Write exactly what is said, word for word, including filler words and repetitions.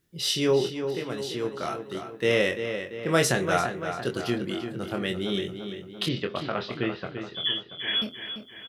しようテーマにしようかって言って、で、舞さんがちょっと準備のために記事とか探してくれてたんですよ。